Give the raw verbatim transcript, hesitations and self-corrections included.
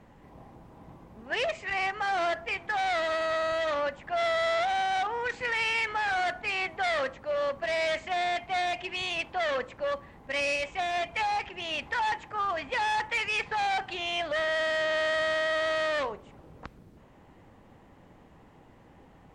Вийшли мати, дочко, ушли мати, дочко, пришите квіточку, пришите квіточку, взяти високий луч.